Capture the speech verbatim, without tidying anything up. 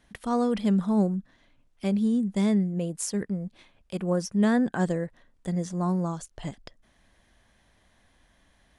followed him home, and he then made certain it was none other than his long-lost pet.